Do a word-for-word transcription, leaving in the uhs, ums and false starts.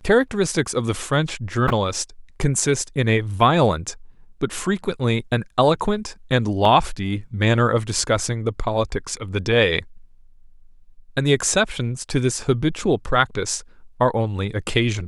Characteristics of the French journalist consist in a violent, but frequently an eloquent and lofty manner of discussing the politics of the day. And the exceptions to this habitual practice are only occasional.